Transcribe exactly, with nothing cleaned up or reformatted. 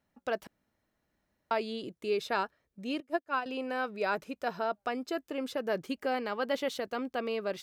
प्रथमा इत्येषा दीर्घकालीनव्याधितः पञ्चत्रिंशदधिक नवदशशतं तमे वर्षे